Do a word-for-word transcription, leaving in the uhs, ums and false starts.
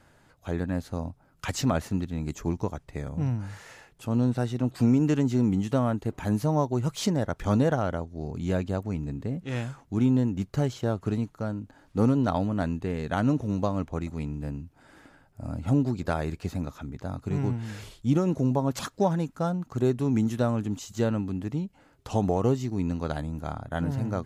관련해서 같이 말씀드리는 게 좋을 것 같아요. 음. 저는 사실은 국민들은 지금 민주당한테 반성하고 혁신해라, 변해라라고 이야기하고 있는데 예. 우리는 네 탓이야. 그러니까 너는 나오면 안 돼라는 공방을 벌이고 있는 어, 형국이다 이렇게 생각합니다. 그리고 음. 이런 공방을 자꾸 하니까 그래도 민주당을 좀 지지하는 분들이 더 멀어지고 있는 것 아닌가라는 음. 생각